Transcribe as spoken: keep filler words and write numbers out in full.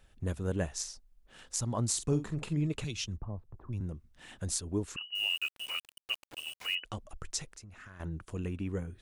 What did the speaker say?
Nevertheless, some unspoken communication passed between them, and Sir Wilfrid up a protecting hand for Lady Rose.